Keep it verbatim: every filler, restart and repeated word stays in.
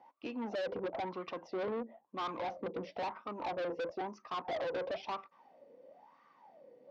Gegenseitige Konsultationen nahmen erst mit dem stärkeren Organisationsgrad der Arbeiterschaft